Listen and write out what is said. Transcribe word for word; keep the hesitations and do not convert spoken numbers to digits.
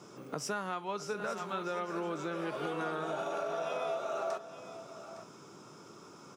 اصلا حواست دست من دارم روزه میخونم.